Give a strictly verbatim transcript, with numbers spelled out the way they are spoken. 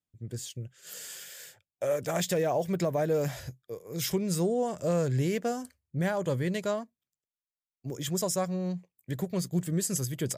ein bisschen, äh, da ich da ja auch mittlerweile äh, schon so äh, lebe, mehr oder weniger. Ich muss auch sagen, wir gucken uns, gut, wir müssen uns das Video jetzt